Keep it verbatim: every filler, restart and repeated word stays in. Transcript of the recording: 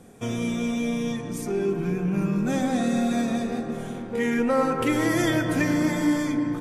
से भी मिलने की ना की थी